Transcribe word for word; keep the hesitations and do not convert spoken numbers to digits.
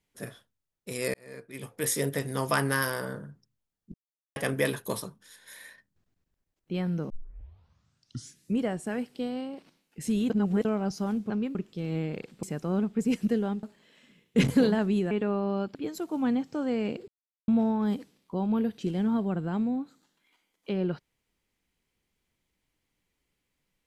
Sí. Eh, y los presidentes no van a cambiar las cosas. Entiendo. Mira, ¿sabes qué? Sí, tienes mucha razón también porque pues, a todos los presidentes lo han pasado en Ujú. la vida. Pero pienso como en esto de cómo, cómo los chilenos abordamos eh, los